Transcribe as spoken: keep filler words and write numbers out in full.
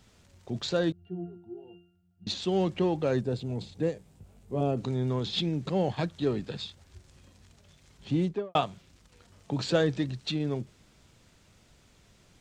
国際協力を一層強化いたしまして、我が国の真価を発揮をいたし、ひいては国際的地位の